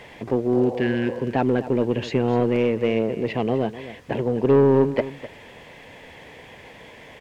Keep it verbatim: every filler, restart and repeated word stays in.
He pogut eh, comptar amb la col·laboració d'això, no? d'algun grup. De...